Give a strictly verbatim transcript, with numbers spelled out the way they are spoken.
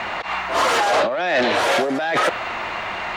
All right, we're back.